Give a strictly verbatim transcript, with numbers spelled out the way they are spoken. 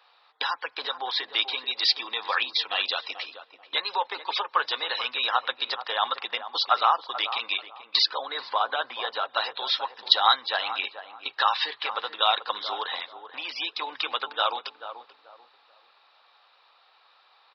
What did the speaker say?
यहाँ तक कि जब वो उसे देखेंगे जिसकी उन्हें वईद सुनाई जाती थी, यानी वो अपने कुफ्र पर जमे रहेंगे यहाँ तक कि जब क़यामत के दिन उस अजाब को देखेंगे जिसका उन्हें वादा दिया जाता है तो उस वक्त जान जाएंगे कि काफिर के मददगार कमजोर हैं, नीज ये कि उनके मददगारों